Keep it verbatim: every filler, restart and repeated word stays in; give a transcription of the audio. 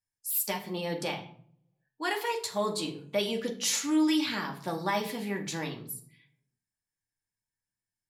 Stephanie O'Day. What if I told you that you could truly have the life of your dreams?